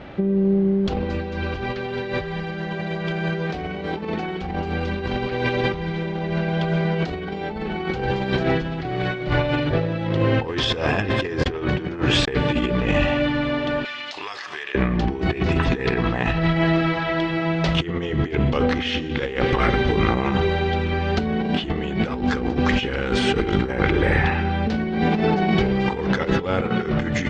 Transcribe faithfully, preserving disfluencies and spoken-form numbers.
Oysa herkes öldürür sevdiğini. Kulak verin bu dediklerime. Kimi bir bakışıyla yapar bunu, kimi dal kavukça sözlerle. Korkaklar öpücük